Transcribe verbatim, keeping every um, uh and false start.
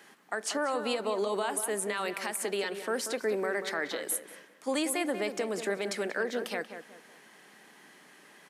Arturo Villalobos is now in custody on first-degree murder charges. Police say the victim was driven to an urgent care